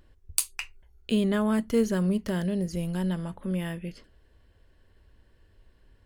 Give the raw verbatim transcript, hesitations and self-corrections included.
ina watezamu itaano nizingana makumi abiri.